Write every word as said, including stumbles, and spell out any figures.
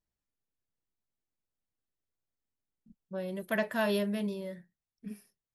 Bueno, por acá, bienvenida.